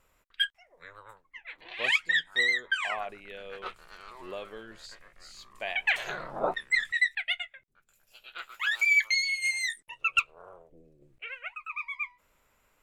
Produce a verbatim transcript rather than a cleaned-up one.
Bustin' Fur Audio Lovers Spat.